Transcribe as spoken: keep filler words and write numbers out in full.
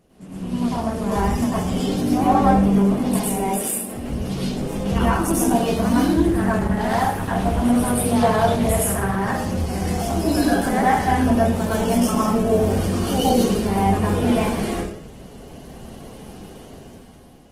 Mga kapatuan sa pag-iinyo at pinunod sa guys. Yang ako sa mga teman karena atau teman-teman tinggal biasa aku juga keberatan membantu kalian mampu hukum dan tapi ya